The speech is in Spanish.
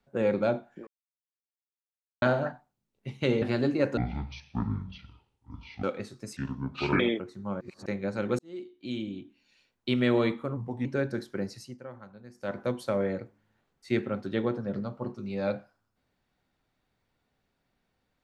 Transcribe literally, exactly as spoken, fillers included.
de verdad. Nada, eh, al final del día todo experiencia. Eso, eso te sirve para la próxima vez que tengas algo así. Y, y me voy con un poquito de tu experiencia así trabajando en startups, a ver si de pronto llego a tener una oportunidad.